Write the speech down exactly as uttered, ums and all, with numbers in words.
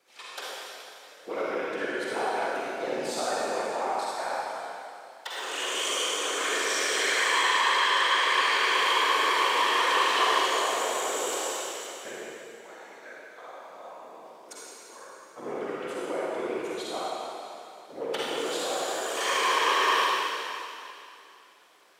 What I'm going to do is knock out the inside of my box out. I'm going to do a different way of doing it this time. I'm going to do this side.